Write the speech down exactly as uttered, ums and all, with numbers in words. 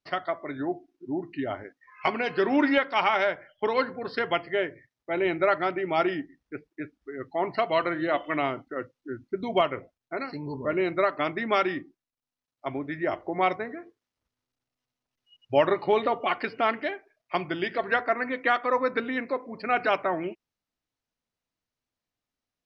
शिक्षा का प्रयोग जरूर किया है। हमने जरूर ये कहा है फिरोजपुर से बच गए, पहले इंदिरा गांधी मारी इस, इस कौन सा बॉर्डर, ये अपना सिद्धू बॉर्डर है ना, पहले इंदिरा गांधी मारी, अब मोदी जी आपको मार देंगे। बॉर्डर खोल दो पाकिस्तान के, हम दिल्ली कब्जा कर लेंगे, क्या करोगे दिल्ली, इनको पूछना चाहता हूं।